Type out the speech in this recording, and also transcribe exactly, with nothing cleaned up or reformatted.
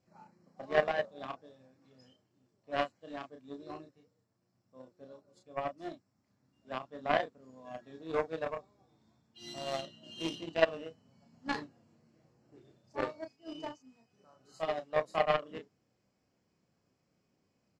है तो यहाँ पे हॉस्पिटल यहाँ पे डिलीवरी होनी थी, तो फिर उसके बाद में यहाँ पे लाए, फिर वो डिलीवरी हो गई लगभग तीन तीन चार बजे, लगभग सात आठ बजे।